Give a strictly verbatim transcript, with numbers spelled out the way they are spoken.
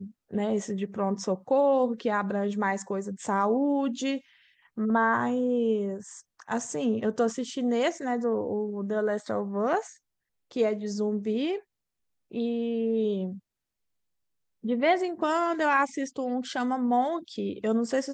né, esse de pronto-socorro, que abrange mais coisa de saúde, mas, assim, eu tô assistindo esse, né, do o The Last of Us, que é de zumbi, e de vez em quando eu assisto um que chama Monk, eu não sei se